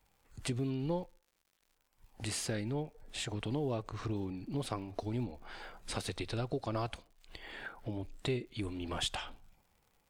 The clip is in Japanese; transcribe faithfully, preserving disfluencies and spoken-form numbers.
自分の実際の仕事のワークフローの参考にもさせていただこうかなと思って読みました。